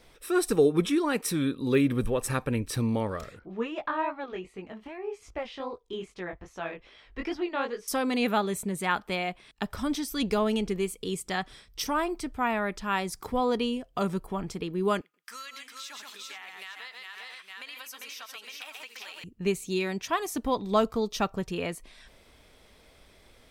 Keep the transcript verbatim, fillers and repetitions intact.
First of all, would you like to lead with what's happening tomorrow? We are releasing a very special Easter episode because we know that so many of our listeners out there are consciously going into this Easter trying to prioritize quality over quantity. We want good shopping, many of us will be shopping ethically this year and trying to support local chocolatiers.